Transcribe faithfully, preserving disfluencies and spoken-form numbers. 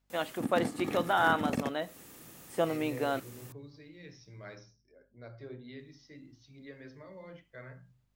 Eu acho que o Fire Stick é o da Amazon, né? Se eu não me engano. Eu nunca usei esse, mas na teoria ele seria, seguiria a mesma lógica, né?